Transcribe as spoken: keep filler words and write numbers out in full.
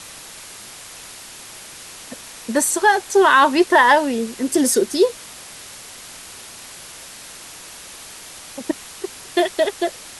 بس سواقته عبيطة قوي، انت اللي سوقتيه.